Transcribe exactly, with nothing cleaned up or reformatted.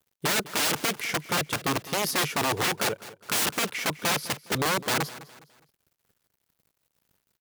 यह कार्तिक शुक्ल चतुर्थी से शुरू होकर कार्तिक शुक्ल सप्तमी पर